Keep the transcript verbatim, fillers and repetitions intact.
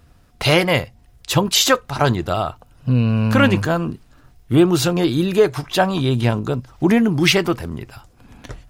대내 정치적 발언이다. 음. 그러니까 외무성의 일개 국장이 얘기한 건 우리는 무시해도 됩니다.